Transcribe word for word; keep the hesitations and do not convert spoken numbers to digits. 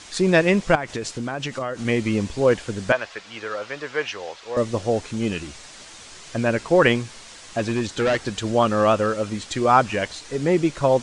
seeing that in practice the magic art may be employed for the benefit either of individuals or of the whole community, and that according as it is directed to one or other of these two objects, it may be called